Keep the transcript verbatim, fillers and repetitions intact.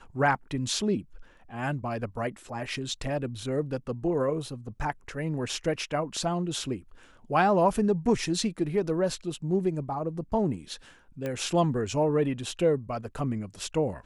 wrapped in sleep, and by the bright flashes Tad observed that the burros of the pack train were stretched out sound asleep, while off in the bushes he could hear the restless moving about of the ponies, their slumbers already disturbed by the coming of the storm.